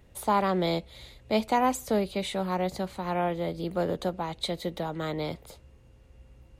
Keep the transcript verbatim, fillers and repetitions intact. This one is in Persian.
سرمه، بهتر از توی که شوهرتو فرار دادی با دوتا بچه تو دامنت.